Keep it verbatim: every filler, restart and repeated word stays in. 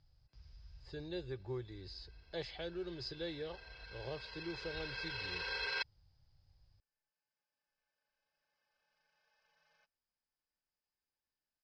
Tenna deg wul-is: acḥal ur mmeslayeɣ ɣef tlufa am tigi.